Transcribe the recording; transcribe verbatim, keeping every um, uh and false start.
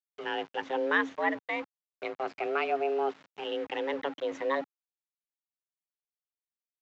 la deflación más fuerte, mientras que en mayo vimos el incremento quincenal